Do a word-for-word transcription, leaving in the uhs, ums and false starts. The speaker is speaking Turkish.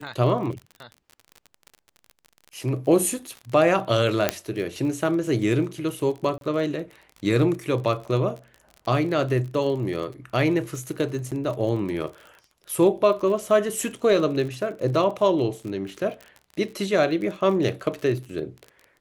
Heh. Tamam mı? Heh. Şimdi o süt bayağı ağırlaştırıyor. Şimdi sen mesela yarım kilo soğuk baklava ile yarım kilo baklava aynı adette olmuyor. Aynı fıstık adetinde olmuyor. Soğuk baklava sadece süt koyalım demişler. E daha pahalı olsun demişler. Bir ticari bir hamle kapitalist düzen.